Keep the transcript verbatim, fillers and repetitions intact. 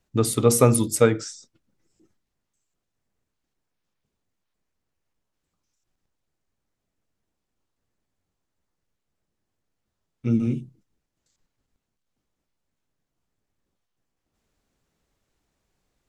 dass du das dann so zeigst. Mhm.